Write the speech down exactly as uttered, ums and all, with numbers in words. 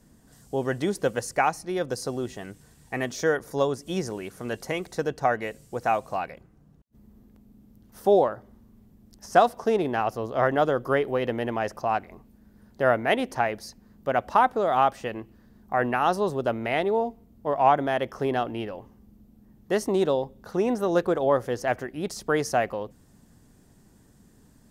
will reduce the viscosity of the solution and ensure it flows easily from the tank to the target without clogging. Four, self-cleaning nozzles are another great way to minimize clogging. There are many types, but a popular option are nozzles with a manual or automatic clean-out needle. This needle cleans the liquid orifice after each spray cycle